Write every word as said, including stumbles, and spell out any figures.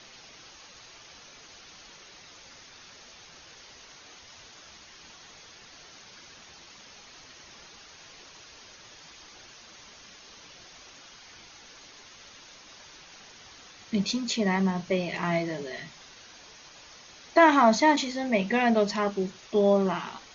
你听起来蛮悲哀的嘞，但好像其实每个人都差不多啦。